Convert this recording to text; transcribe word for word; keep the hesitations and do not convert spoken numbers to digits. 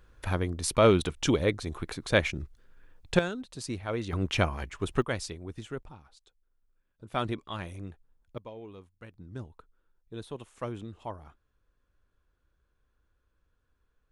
having disposed of two eggs in quick succession, turned to see how his young charge was progressing with his repast, and found him eyeing a bowl of bread and milk in a sort of frozen horror.